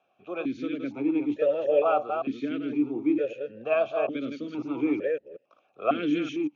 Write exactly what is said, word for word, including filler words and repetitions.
Prefeitura de Santa Catarina, que estão enroladas, iniciadas e envolvidas nessa Operação Mensageiro. Lages,